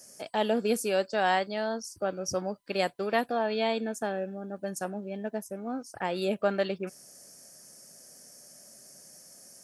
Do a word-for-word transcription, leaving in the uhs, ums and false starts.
A los dieciocho años, cuando somos criaturas todavía y no sabemos, no pensamos bien lo que hacemos, ahí es cuando elegimos